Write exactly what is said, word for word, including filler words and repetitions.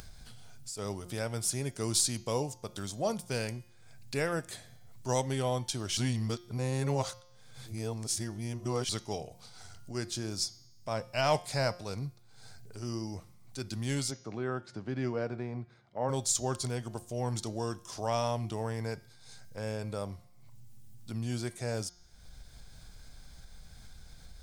So if you haven't seen it, go see both. But there's one thing, Derek brought me on to a musical, which is by Al Kaplan, who did the music, the lyrics, the video editing. Arnold Schwarzenegger performs the word Kram during it, and um, the music has